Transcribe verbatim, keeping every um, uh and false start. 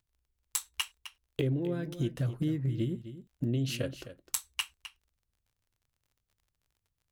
Emwe waagiyitaho ibiri n'ishatu.